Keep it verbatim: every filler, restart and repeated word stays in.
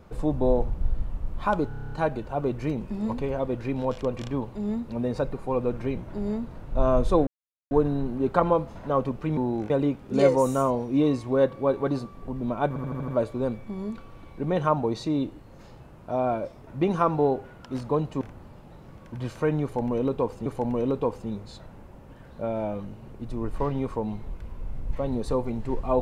Football, have a target, have a dream, mm-hmm. okay? Have a dream what you want to do, mm-hmm. and then start to follow the dream. Mm-hmm. uh, so when you come up now to Premier League level yes. now, here's where what what is would be my advice to them. Mm-hmm. Remain humble. You see, uh, being humble is going to refrain you from a lot of things. From a lot of things, um, it will refrain you from finding yourself into alcohol.